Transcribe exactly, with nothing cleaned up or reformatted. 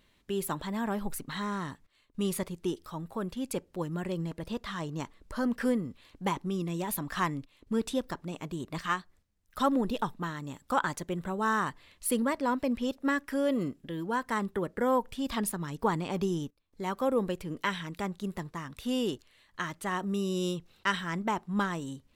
ปีสองพันห้าร้อยหกสิบห้ามีสถิติของคนที่เจ็บป่วยมะเร็งในประเทศไทยเนี่ยเพิ่มขึ้นแบบมีนัยสำคัญเมื่อเทียบกับในอดีตนะคะข้อมูลที่ออกมาเนี่ยก็อาจจะเป็นเพราะว่าสิ่งแวดล้อมเป็นพิษมากขึ้นหรือว่าการตรวจโรคที่ทันสมัยกว่าในอดีตแล้วก็รวมไปถึงอาหารการกินต่างๆที่อาจจะมีอาหารแบบใหม่